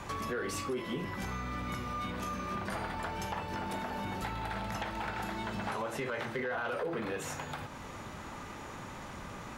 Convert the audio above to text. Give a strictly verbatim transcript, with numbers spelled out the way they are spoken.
very squeaky. I want to see if I can figure out how to open this.